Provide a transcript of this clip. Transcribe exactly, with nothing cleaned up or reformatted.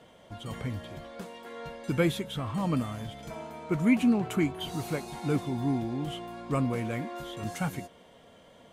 are painted. The basics are harmonized, but regional tweaks reflect local rules, runway lengths and traffic